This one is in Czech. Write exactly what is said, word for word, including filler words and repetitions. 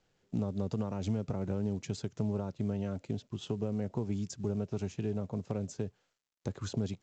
na, na to narážíme pravidelně, určitě se k tomu vrátíme nějakým způsobem jako víc, budeme to řešit i na konferenci, tak už jsme říkali,